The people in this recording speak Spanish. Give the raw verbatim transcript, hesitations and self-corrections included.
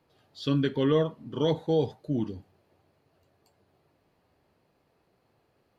Son de color rojo oscuro.